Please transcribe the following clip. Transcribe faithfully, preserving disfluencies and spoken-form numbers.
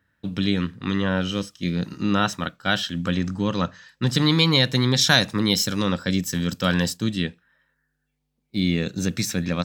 Блин, у меня жесткий насморк, кашель, болит горло. Но тем не менее, это не мешает мне все равно находиться в виртуальной студии и записывать для вас